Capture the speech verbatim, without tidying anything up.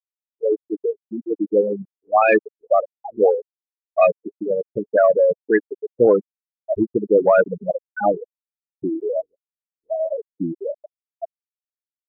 because people be going live in about an hour. Uh, if you want to take out a straight to the source, uh, he's going to go live in about an hour to, uh, uh, to, uh,